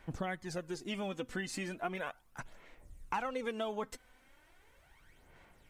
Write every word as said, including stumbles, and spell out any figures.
practice at this, even with the preseason. I mean, I, I don't even know what.